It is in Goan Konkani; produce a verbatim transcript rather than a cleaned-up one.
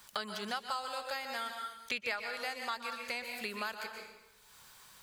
अंजुना पावलो काय ना टिट्या वयल्यान मागीर तें फ्ली मार्केट